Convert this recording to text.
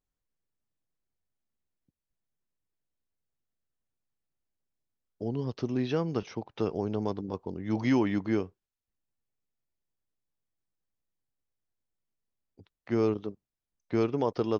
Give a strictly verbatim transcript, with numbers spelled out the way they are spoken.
Onu hatırlayacağım da çok da oynamadım bak onu. Yu-Gi-Oh! Yu-Gi-Oh! Gördüm. Gördüm, hatırladım.